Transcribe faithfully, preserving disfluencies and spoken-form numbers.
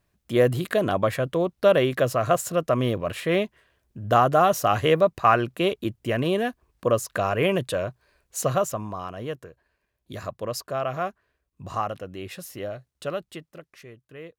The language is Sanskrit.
त्यधिकनवशतोत्तरैकसहस्रतमे वर्षे दादासाहेबफाल्के इत्यनेन पुरस्कारेण च सः सम्मानयत्, यः पुरस्कारः भारतदेशस्य चलच्चित्रक्षेत्रे